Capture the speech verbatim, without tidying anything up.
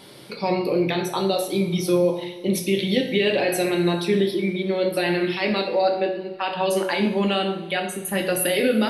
kommt und ganz anders irgendwie so inspiriert wird, als wenn man natürlich irgendwie nur in seinem Heimatort mit ein paar tausend Einwohnern die ganze Zeit dasselbe macht.